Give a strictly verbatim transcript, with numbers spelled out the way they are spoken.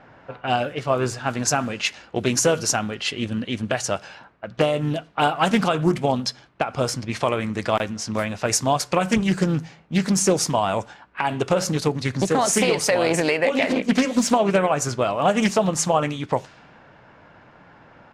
uh, if I was having a sandwich or being served a sandwich, even even better, then uh, I think I would want that person to be following the guidance and wearing a face mask. But I think you can you can still smile, and the person you're talking to can you still can't see, see your it smile. so easily. Well, you can, people can smile with their eyes as well. And I think if someone's smiling at you properly,